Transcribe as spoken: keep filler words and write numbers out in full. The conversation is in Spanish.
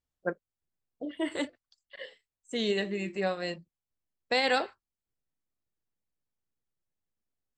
Sí, definitivamente. Pero